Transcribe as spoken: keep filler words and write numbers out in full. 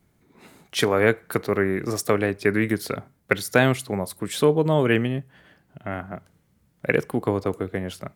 человек, который заставляет тебя двигаться. Представим, что у нас куча свободного времени. Ага. Редко у кого такое, конечно.